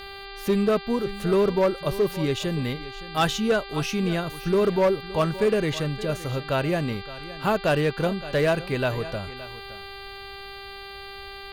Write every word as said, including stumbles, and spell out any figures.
Singapore floorball असोसिएशनने आशिया Oceania floorball कॉन्फेडरेशनच्या सहकार्याने हा कार्यक्रम तयार केला होता.